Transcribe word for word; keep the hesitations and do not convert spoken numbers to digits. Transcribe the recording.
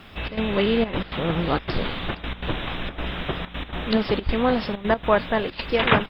Been waiting for what? Nos dirigimos a la segunda puerta a la izquierda.